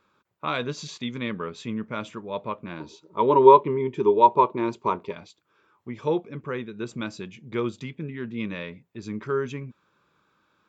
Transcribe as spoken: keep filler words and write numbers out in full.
Hi, this is Stephen Ambrose, Senior Pastor at Wapak Naz. I want to welcome you to the Wapak Naz podcast. We hope and pray that this message goes deep into your D N A, is encouraging,